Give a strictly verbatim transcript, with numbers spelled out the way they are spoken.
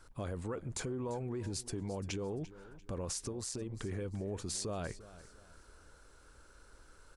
I have written two long letters to my Jill, but I still seem to have more to say.